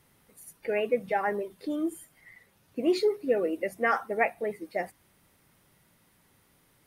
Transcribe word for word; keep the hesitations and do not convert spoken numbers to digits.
Creator John Milkins' condition theory does not directly suggest.